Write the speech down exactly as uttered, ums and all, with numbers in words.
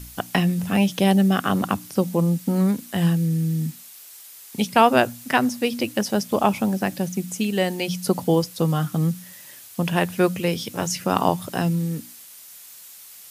ähm, fange ich gerne mal an abzurunden. Ähm, ich glaube, ganz wichtig ist, was du auch schon gesagt hast, die Ziele nicht zu groß zu machen und halt wirklich, was ich vorher auch ähm,